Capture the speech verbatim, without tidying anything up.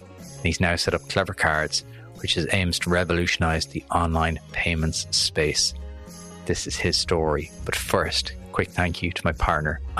And he's now set up Clever Cards, which is aims to revolutionize the online payments space. This is his story. But first, quick thank you to my partner,